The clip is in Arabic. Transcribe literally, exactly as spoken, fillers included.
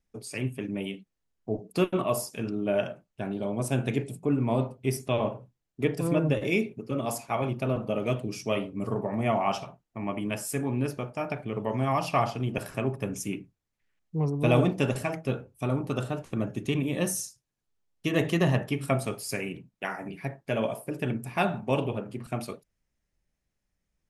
تسعين في المية، وبتنقص ال يعني لو مثلا انت جبت في كل المواد A ستار، جبت في مادة مم. A بتنقص حوالي ثلاث درجات وشوية من أربعمية وعشرة. هما بينسبوا النسبة بتاعتك ل أربعمية وعشرة عشان يدخلوك تنسيق. فلو مظبوط. انت دخلت فلو انت دخلت مادتين اي اس، كده كده هتجيب خمسة وتسعين، يعني حتى لو قفلت الامتحان برضه هتجيب خمسة وتسعين.